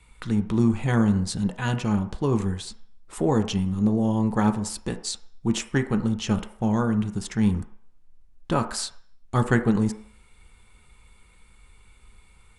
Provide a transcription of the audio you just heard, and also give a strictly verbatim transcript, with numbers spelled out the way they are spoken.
blue herons and agile plovers, foraging on the long gravel spits which frequently jut far into the stream. Ducks are frequently